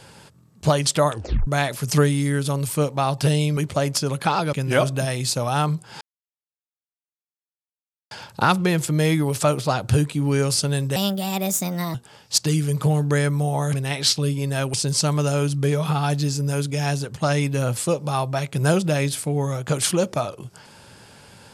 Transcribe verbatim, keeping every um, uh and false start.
Played starting back for three years on the football team. We played Sylacauga in those yep. days, so I'm. I've been familiar with folks like Pookie Wilson and Dan Gaddis and uh, Stephen Cornbread Moore, and actually, you know, since some of those Bill Hodges and those guys that played uh, football back in those days for uh, Coach Flippo.